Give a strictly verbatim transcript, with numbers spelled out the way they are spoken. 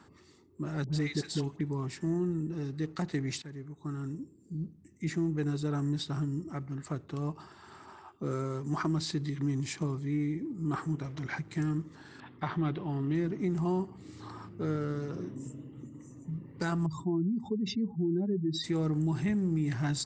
از ضد سوقی باشون دقت بیشتری بکنن. ایشون به نظرم مثل هم عبدالفتاح، محمد صدیق منشاوی، محمود عبدالحکم، احمد عامر، اینها بمخوانی خودش یه هنر بسیار مهمی هست